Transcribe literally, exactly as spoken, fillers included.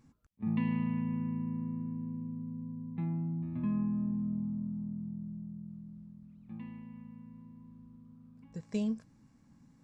The theme